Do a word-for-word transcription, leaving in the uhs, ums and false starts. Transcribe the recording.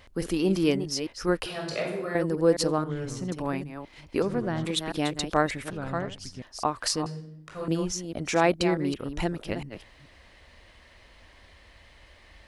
With the Indians, who were camped everywhere in the woods along the Assiniboine, the overlanders began to barter for carts, oxen, ponies, and dried deer meat or pemmican.